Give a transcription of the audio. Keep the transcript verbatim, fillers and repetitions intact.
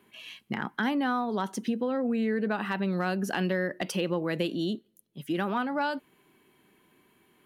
Now, I know lots of people are weird about having rugs under a table where they eat. If you don't want a rug,